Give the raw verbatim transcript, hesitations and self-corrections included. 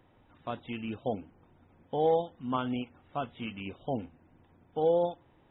法吉利哄，哦，玛尼法吉利哄，哦。